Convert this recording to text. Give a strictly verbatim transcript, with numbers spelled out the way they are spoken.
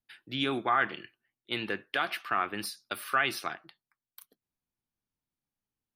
Leeuwarden, in the Dutch province of Friesland.